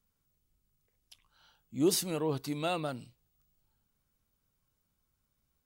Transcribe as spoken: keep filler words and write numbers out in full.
يثمر اهتماما